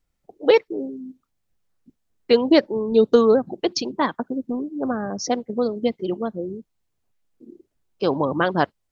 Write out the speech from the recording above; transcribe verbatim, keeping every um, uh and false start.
cũng biết tiếng Việt nhiều từ ấy, cũng biết chính tả các thứ thứ nhưng mà xem cái vô tiếng Việt thì đúng là thấy kiểu mở mang thật.